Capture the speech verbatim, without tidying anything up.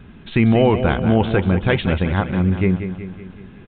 see more of that, more segmentation, I think, happening in